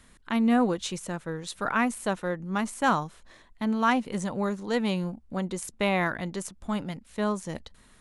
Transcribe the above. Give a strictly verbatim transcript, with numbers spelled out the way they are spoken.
I know what she suffers, for I suffered myself, and life isn't worth living when despair and disappointment fills it.